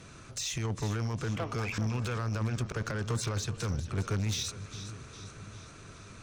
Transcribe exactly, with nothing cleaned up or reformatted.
Și o problemă pentru că nu de randamentul pe care toți îl așteptăm. Cred că nici